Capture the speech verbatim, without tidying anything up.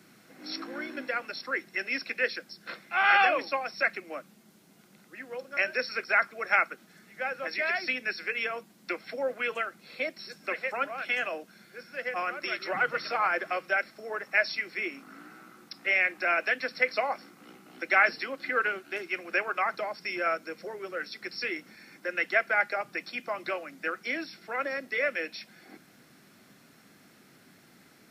screaming down the street in these conditions. Oh! And then we saw a second one. Were you rolling on And that? This is exactly what happened. You guys okay? As you can see in this video, the four-wheeler hits the hit front panel on the right driver's side of that Ford S U V, and uh, then just takes off. The guys do appear to, they, you know, they were knocked off the uh, the four-wheeler, as you can see. Then they get back up. They keep on going. There is front-end damage.